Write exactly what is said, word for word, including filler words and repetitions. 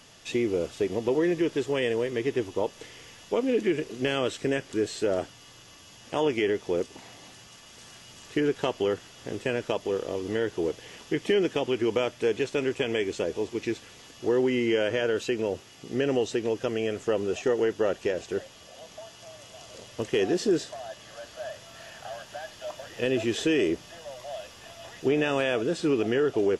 receive a signal, but we're going to do it this way anyway, make it difficult. What I'm going to do now is connect this uh, alligator clip to the coupler, antenna coupler of the Miracle Whip. We've tuned the coupler to about uh, just under ten megacycles, which is where we uh, had our signal, minimal signal coming in from the shortwave broadcaster. Okay, this is, and as you see, we now have, this is with a Miracle Whip